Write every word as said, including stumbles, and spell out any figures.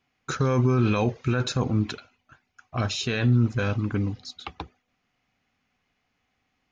Körbe, Laubblätter und Achänen werden genutzt.